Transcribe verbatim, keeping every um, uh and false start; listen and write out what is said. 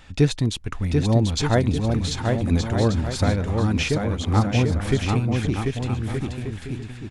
Distance between Wilma's hiding place and the door in the side of the Han ship was not more than fifteen feet.